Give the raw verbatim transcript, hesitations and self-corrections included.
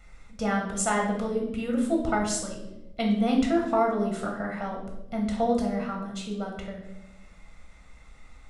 down beside the beautiful Parsley and thanked her heartily for her help and told her how much he loved her.